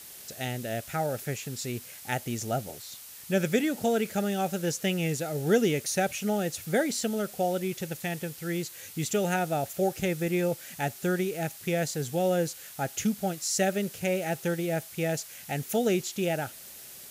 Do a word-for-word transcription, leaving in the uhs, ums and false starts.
and uh, power efficiency at these levels. Now, the video quality coming off of this thing is uh, really exceptional. It's very similar quality to the Phantom threes. You still have uh, four K video at thirty F P S, as well as uh, two point seven K at thirty F P S, and Full H D at a